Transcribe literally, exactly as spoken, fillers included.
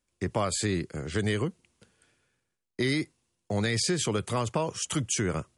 n'est pas assez euh, généreux. Et on insiste sur le transport structurant.